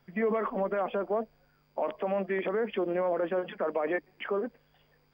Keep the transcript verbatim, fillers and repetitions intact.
দ্বিতীয়বার ক্ষমতায় আসার পর অর্থমন্ত্রী হিসাবে চন্দ্রিমা ভট্টাচার্য তার বাজেট পেশ করবে।